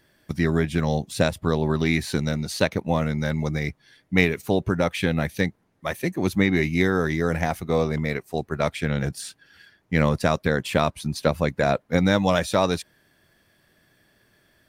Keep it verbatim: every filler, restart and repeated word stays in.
with the original sarsaparilla release, and then the second one, and then when they made it full production, I think I think it was maybe a year or a year and a half ago, they made it full production, and it's, you know, it's out there at shops and stuff like that. And then when I saw this